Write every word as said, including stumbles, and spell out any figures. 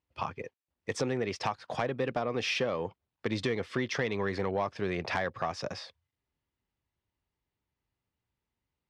pocket. It's something that he's talked quite a bit about on the show, but he's doing a free training where he's going to walk through the entire process.